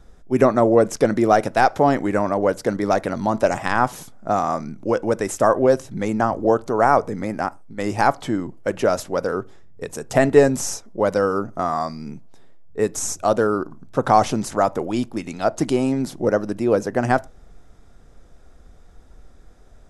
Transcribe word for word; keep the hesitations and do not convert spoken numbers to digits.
We don't know what it's going to be like at that point. We don't know what it's going to be like in a month and a half. Um, what, what they start with may not work throughout. They may not may have to adjust, whether it's attendance, whether um, it's other precautions throughout the week leading up to games, whatever the deal is. They're going to have to